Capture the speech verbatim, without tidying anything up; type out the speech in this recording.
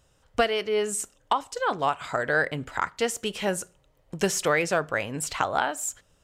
But it is often a lot harder in practice because the stories our brains tell us